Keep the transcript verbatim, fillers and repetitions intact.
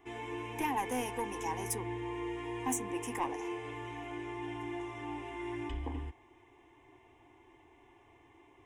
店内底佫有物件咧煮，我是袂去过咧。